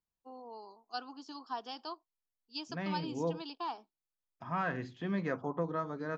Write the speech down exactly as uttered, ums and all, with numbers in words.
ओ, और वो किसी को खा जाए तो? ये सब नहीं तुम्हारी वो, हिस्ट्री में लिखा है? हाँ हिस्ट्री में क्या, फोटोग्राफ वगैरह